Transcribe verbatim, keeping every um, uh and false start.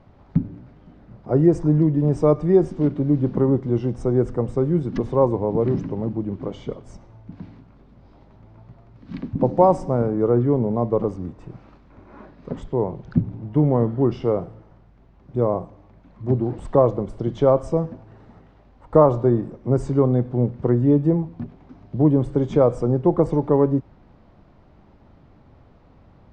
А если люди не соответствуют, и люди привыкли жить в Советском Союзе, то сразу говорю, что мы будем прощаться. Попасная и району надо развитие. Так что, думаю, больше я буду с каждым встречаться. В каждый населенный пункт приедем. Будем встречаться не только с руководителями.